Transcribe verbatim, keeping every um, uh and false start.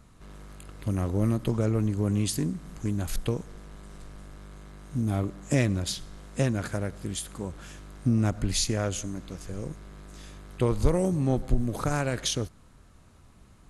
τον αγώνα των καλών ηγονίστην, που είναι αυτό, να, ένας, ένα χαρακτηριστικό, να πλησιάζουμε το Θεό, το δρόμο που μου χάραξε ο